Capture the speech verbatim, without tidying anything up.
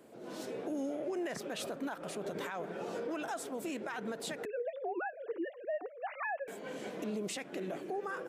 والناس باش تتناقش وتتحاور، والأصل فيه بعد ما تشكل اللي مشكل الحكومة